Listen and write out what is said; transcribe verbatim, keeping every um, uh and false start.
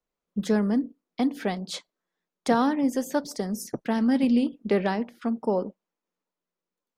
German and French. Tar is a substance primarily derived from coal.